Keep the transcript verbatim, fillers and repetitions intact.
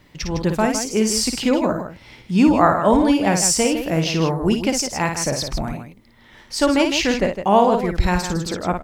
Your device is secure. You are only as safe as your weakest access point. So make sure that all of your passwords are